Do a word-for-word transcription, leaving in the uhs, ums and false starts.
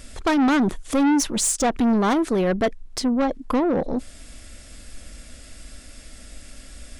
By month, things were stepping livelier, but to what goal?